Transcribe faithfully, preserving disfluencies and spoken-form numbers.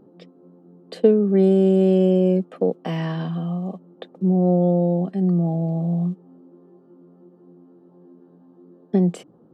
to ripple out more and more until